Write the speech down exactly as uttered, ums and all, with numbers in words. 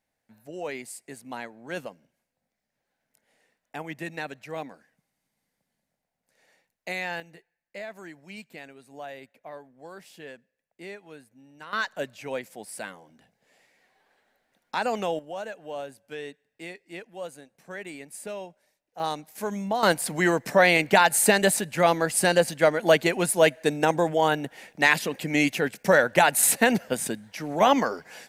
voice is my rhythm. And we didn't have a drummer. And every weekend it was like our worship, it was not a joyful sound. I don't know what it was, but it, it wasn't pretty. And so um, for months we were praying, God, send us a drummer, send us a drummer. Like it was like the number one National Community Church prayer. God, send us a drummer.